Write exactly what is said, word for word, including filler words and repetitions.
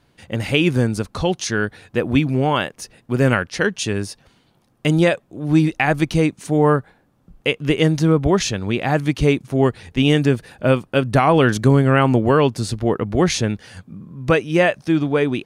and havens of culture that we want within our churches, and yet we advocate for the end of abortion. We advocate for the end of, of, of dollars going around the world to support abortion, but yet through the way we